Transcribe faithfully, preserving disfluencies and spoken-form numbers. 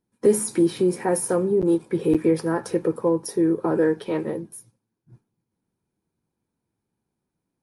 This species has some unique behaviors not typical to other canids.